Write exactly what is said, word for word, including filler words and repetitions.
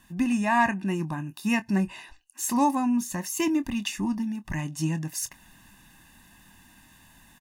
бильярдной, банкетной, словом, со всеми причудами прадедовской.